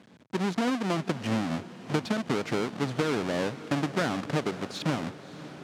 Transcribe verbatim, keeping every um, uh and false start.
It was now the month of June. The temperature was very low, and the ground covered with snow.